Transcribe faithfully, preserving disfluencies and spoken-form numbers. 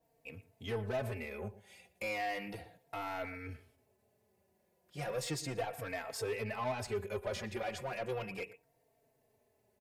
your revenue, and um, yeah, let's just do that for now. So, and I'll ask you a question or two. I just want everyone to get